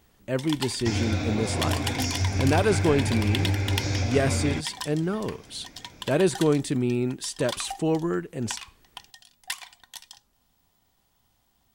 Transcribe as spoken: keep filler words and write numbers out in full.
every decision in this life. And that is going to mean yeses and nos. That is going to mean steps forward and